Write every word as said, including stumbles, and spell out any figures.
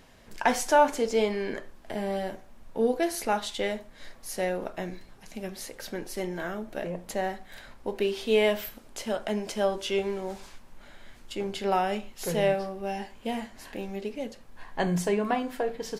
I started in uh, August last year, so um, I think I'm six months in now, but yeah. uh, we'll be here f till until June or June, July. Brilliant. So uh, yeah, it's been really good. And so your main focus